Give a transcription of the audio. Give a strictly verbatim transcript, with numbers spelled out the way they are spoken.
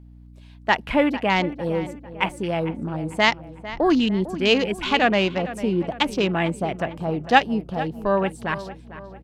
That code again is S E O Mindset. All you need to do is head on over to the S E O mindset dot co dot uk forward slash